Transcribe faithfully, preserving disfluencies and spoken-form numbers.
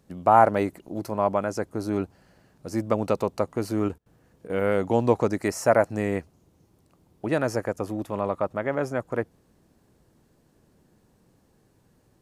bármelyik útvonalban ezek közül, az itt bemutatottak közül gondolkodik és szeretné ugyanezeket az útvonalakat megevezni, akkor egy